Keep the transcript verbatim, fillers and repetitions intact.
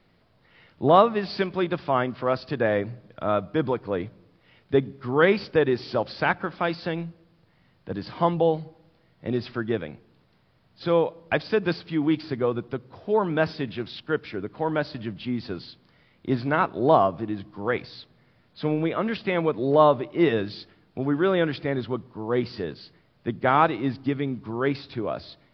Love is simply defined for us today, uh, biblically, the grace that is self-sacrificing, that is humble, and is forgiving. So I've said this a few weeks ago that the core message of Scripture, the core message of Jesus, is not love, it is grace. So when we understand what love is, what we really understand is what grace is. That God is giving grace to us.